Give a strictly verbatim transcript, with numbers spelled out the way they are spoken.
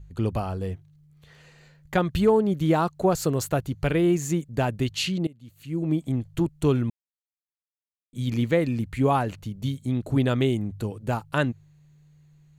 globale. Campioni di acqua sono stati presi da decine di fiumi in tutto il mondo. I livelli più alti di inquinamento da anni